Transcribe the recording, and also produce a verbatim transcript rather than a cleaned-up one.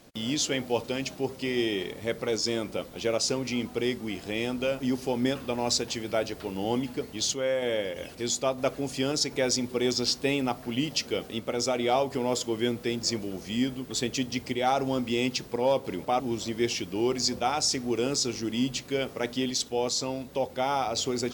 E isso é importante porque representa a geração de emprego e renda e o fomento da nossa atividade econômica. Isso é resultado da confiança que as empresas têm na política empresarial que o nosso governo tem desenvolvido, no sentido de criar um ambiente próprio para os investidores e dar segurança jurídica para que eles possam tocar as suas atividades.